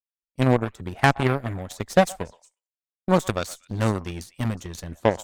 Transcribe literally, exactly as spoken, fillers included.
in order to be happier and more successful. Most of us know these images and false